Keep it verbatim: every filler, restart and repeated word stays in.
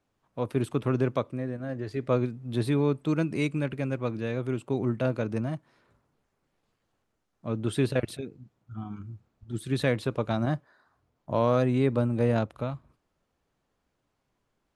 और फिर उसको थोड़ी देर पकने देना है। जैसे ही पक जैसे ही वो तुरंत एक मिनट के अंदर पक जाएगा, फिर उसको उल्टा कर देना है और दूसरी साइड से, हाँ, दूसरी साइड से पकाना है। और ये बन गया आपका